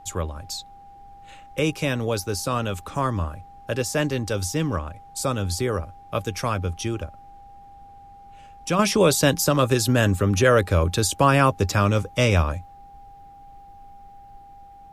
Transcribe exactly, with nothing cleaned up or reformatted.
Israelites. Achan was the son of Carmi, a descendant of Zimri, son of Zerah, of the tribe of Judah. Joshua sent some of his men from Jericho to spy out the town of Ai.